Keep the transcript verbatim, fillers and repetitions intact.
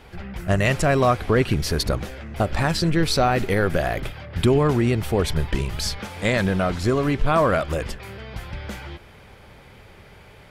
an anti-lock braking system, a passenger side airbag, door reinforcement beams, and an auxiliary power outlet.